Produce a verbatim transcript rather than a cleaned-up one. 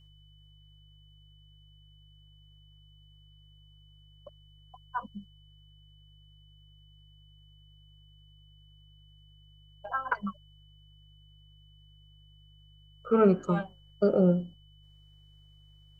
그러니까. 어, 어.